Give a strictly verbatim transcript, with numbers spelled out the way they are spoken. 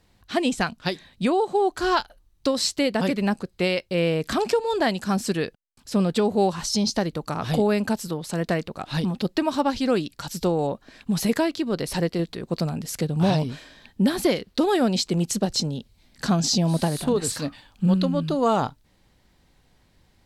ハニーさん、はい、養蜂家としてだけでなくて、はい、えー、環境問題に関するその情報を発信したりとか、はい、講演活動をされたりとか、はい、もうとっても幅広い活動をもう世界規模でされているということなんですけども、はい、なぜどのようにしてミツバチに関心を持たれたんですか？そうですね、もともとは